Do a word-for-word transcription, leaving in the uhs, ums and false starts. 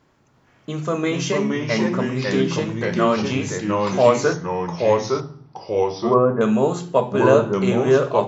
Information, Information and Communication, and communication Technologies, technologies causes, causes, causes were the most popular area of